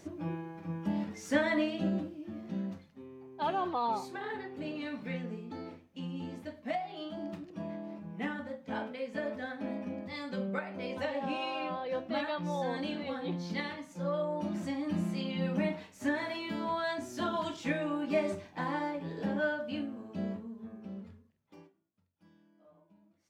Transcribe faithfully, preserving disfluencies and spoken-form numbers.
Sunny, arama. You smiled at me and really eased the pain. Now the dark days are done and the bright days are here. My sunny one shines so sincere and sunny one so true. Yes, I love you.